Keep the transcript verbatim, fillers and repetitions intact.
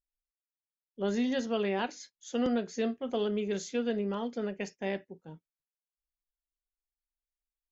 Les Illes Balears són un exemple de l'emigració d'animals en aquesta època.